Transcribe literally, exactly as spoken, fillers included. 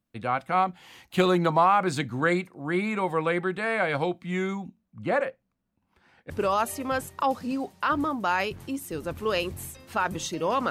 dot com. Killing the Mob is a great read over Labor Day. I hope you get it. Próximas ao rio Amambai e seus afluentes. Fábio Chiroma